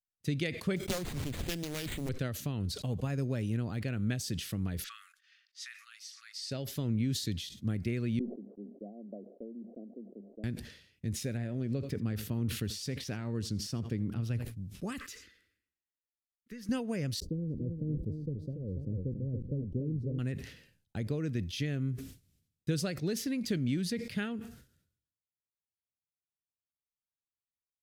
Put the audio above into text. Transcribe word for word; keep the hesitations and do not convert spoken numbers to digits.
to get quick doses of stimulation with our phones. Oh, by the way, you know, I got a message from my phone. Said my, my cell phone usage, my daily usage was down by thirty something percent, and said I only looked at my phone for six hours and something. I was like, what? There's no way I'm staring at my phone for six hours. And I said, well, I play games on it. I go to the gym. Does like listening to music count?